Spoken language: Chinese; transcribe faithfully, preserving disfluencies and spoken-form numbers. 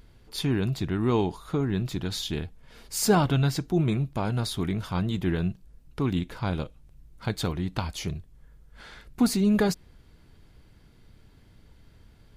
吃人子的肉，喝人子的血，吓得那些不明白那属灵含义的人都离开了，还走了一大群。不是应该